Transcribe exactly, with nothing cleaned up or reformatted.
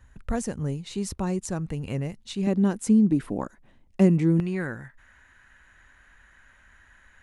Presently she spied something in it she had not seen before, and drew nearer.